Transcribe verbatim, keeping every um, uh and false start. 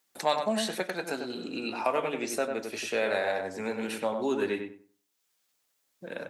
انت ما عندكمش فكرة الحرامي اللي بيثبت في الشارع، يعني زي ما مش موجودة دي.